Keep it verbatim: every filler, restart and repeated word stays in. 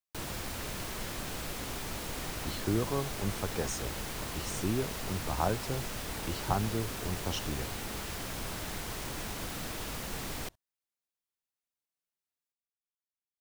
Ich höre und vergesse, ich sehe und behalte, ich handle und verstehe.